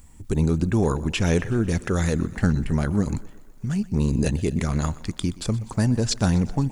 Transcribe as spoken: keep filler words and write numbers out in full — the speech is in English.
opening of the door, which I had heard after I had returned to my room, might mean that he had gone out to keep some clandestine appointment.